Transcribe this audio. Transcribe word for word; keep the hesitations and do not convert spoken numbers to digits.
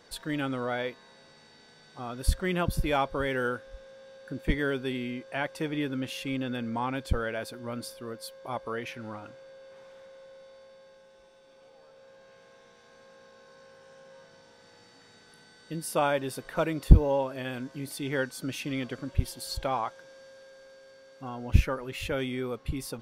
screen on the right. Uh, the screen helps the operator configure the activity of the machine and then monitor it as it runs through its operation run. Inside is a cutting tool, and you see here it's machining a different piece of stock. Uh, we'll shortly show you a piece of